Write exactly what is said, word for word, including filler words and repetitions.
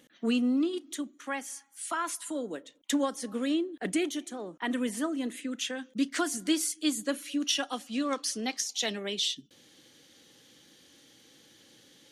We need to press fast forward towards a green, a digital and a resilient future, because this is the future of Europe's next generation.